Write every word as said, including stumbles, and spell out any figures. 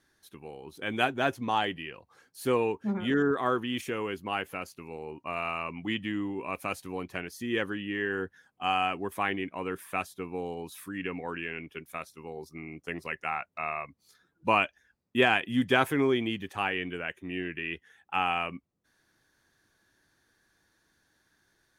festivals, and that that's my deal. So mm-hmm. your R V show is my festival. Um, we do a festival in Tennessee every year. Uh, we're finding other festivals, freedom-oriented festivals, and things like that. Um, but yeah, you definitely need to tie into that community. Um,